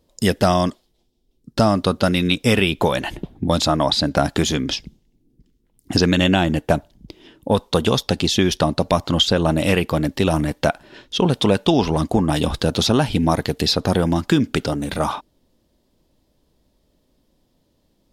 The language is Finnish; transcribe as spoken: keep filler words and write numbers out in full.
ja tämä on, tää on tota niin, niin erikoinen, voin sanoa sen tämä kysymys. Ja se menee näin, että Otto, jostakin syystä on tapahtunut sellainen erikoinen tilanne, että sulle tulee Tuusulan kunnanjohtaja tuossa lähimarketissa tarjoamaan kymppitonnin rahaa.